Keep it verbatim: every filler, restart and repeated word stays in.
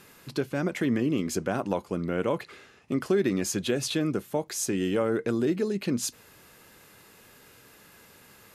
defamatory meanings about Lachlan Murdoch, including a suggestion the Fox C E O illegally conspired